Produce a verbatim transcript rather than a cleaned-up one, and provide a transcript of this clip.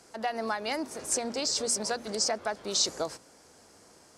На данный момент семь тысяч восемьсот пятьдесят подписчиков.